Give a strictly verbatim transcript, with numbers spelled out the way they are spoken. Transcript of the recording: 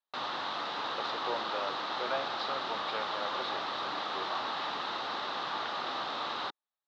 La seconda differenza concerne la presenza di due manici.